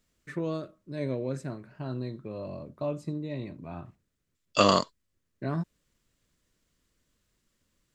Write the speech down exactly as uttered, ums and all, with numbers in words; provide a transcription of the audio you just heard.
说那个我想看那个高清电影吧，嗯，然后